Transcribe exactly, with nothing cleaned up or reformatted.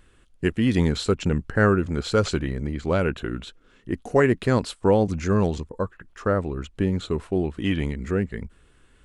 If eating is such an imperative necessity in these latitudes, it quite accounts for all the journals of Arctic travelers being so full of eating and drinking.